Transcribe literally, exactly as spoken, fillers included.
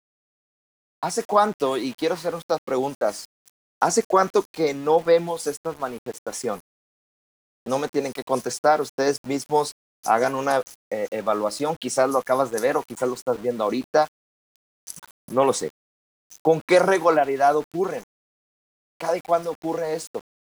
¿Hace cuánto, y quiero hacer estas preguntas, hace cuánto que no vemos estas manifestaciones? No me tienen que contestar, ustedes mismos hagan una eh, evaluación, quizás lo acabas de ver o quizás lo estás viendo ahorita, no lo sé. ¿Con qué regularidad ocurren? ¿Cada y cuándo ocurre esto?